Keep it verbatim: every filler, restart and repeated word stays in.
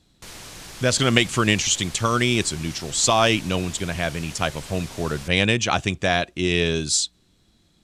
That's going to make for an interesting tourney. It's a neutral site. No one's going to have any type of home court advantage. I think that is